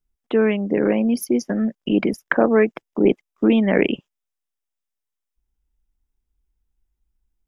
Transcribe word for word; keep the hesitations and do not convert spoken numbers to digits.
During the rainy season it is covered with greenery.